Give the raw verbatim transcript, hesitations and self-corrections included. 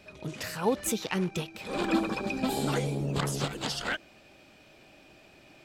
und traut sich an Deck. Oh, was für eine Schreck!